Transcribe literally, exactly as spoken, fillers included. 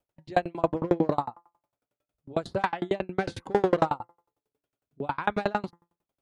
حجا مبرورا وسعيا مشكورا وعملا